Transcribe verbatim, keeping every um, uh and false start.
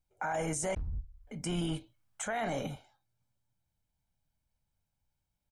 Isaiah D. Traney.